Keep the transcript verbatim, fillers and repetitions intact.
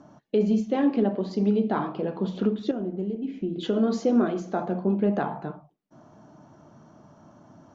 Esiste anche la possibilità che la costruzione dell'edificio non sia mai stata completata.